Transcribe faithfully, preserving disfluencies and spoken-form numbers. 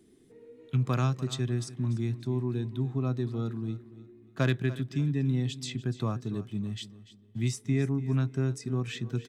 Împărate Ceresc, Mângâietorule, Duhul adevărului, care pretutindeni ești și pe toate le plinești, vistierul bunătăților și